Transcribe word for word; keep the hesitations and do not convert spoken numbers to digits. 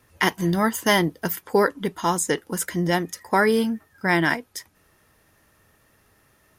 At the north end of Port Deposit was condemned quarrying granite.